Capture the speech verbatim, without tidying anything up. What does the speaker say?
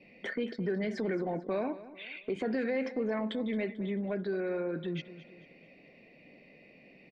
Très qui donnait sur le Grand Port. Et ça devait être aux alentours du, mai- du mois de, de